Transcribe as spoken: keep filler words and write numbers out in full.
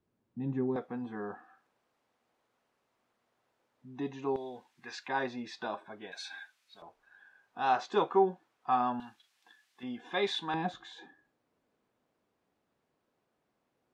ninja weapons or digital disguisey stuff, I guess. So, uh, still cool. Um, the face masks